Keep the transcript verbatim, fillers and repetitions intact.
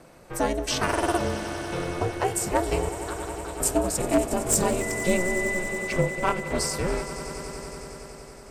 seinem Schatten. Und als Herr Lindner ins Los in älter Zeit ging, schlug Markus Söder